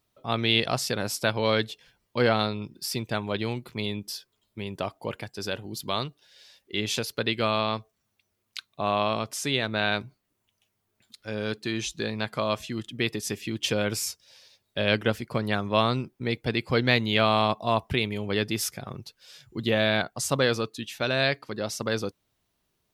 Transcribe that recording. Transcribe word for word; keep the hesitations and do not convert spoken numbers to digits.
ami azt jelezte, hogy olyan szinten vagyunk, mint, mint akkor kétezer-húszban, és ez pedig a, a cé em e tőzsdének a bé té cé Futures grafikonján van, mégpedig, hogy mennyi a, a prémium vagy a discount. Ugye a szabályozott ügyfelek, vagy a szabályozott